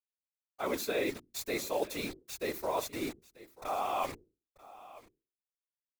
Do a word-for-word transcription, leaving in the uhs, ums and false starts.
I would say stay salty, stay frosty. Um,